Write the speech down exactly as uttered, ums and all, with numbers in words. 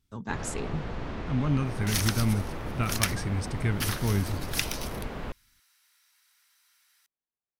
vaccine. And one other thing that we've done with that vaccine is to give it to boys